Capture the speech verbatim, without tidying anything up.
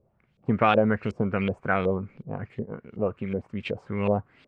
Tím pádem jako jsem tam nestrávil nějak velký množství času, ale